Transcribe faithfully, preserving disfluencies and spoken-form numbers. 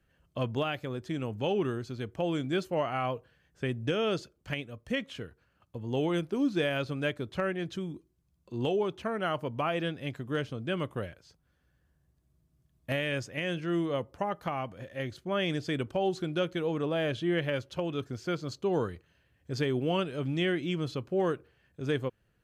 of Black and Latino voters, as a polling this far out, say does paint a picture of lower enthusiasm that could turn into lower turnout for Biden and congressional Democrats. As Andrew uh, Prokop explained, and say the polls conducted over the last year has told a consistent story. It's a one of near even support as a